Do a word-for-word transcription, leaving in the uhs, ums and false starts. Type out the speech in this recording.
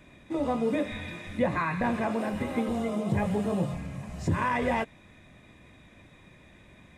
Kamu Bet, dia hadang kamu nanti minggu-minggu sabung kamu. Saya